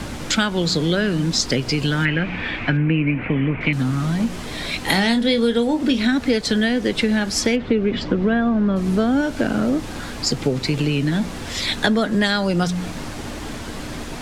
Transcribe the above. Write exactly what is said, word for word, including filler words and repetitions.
Travels alone, stated Lila, a meaningful look in her eye. And we would all be happier to know that you have safely reached the realm of Virgo, supported Lena. But now we must